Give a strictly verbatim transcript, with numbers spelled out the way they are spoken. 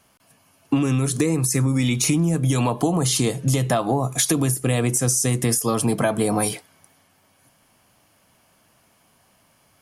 Мы нуждаемся в увеличении объема помощи для того, чтобы справиться с этой сложной проблемой.